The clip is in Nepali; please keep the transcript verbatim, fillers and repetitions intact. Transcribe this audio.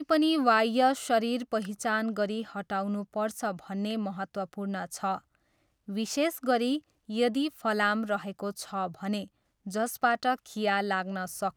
पनि बाह्य शरीर पहिचान गरी हटाउनुपर्छ भन्ने महत्त्वपूर्ण छ, विशेष गरी यदि फलाम रहेको छ भने, जसबाट खिया लाग्न सक्छ।